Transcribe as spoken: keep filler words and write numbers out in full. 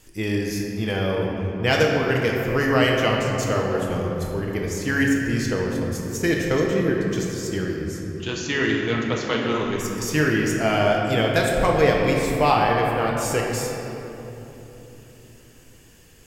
is, you know, now that we're going to get three Rian Johnson Star Wars films, we're going to get a series of these Star Wars films. Did they say a trilogy or just a series? Just series. They don't specify trilogy. It's a series. Uh, you know, that's probably at least five, if not six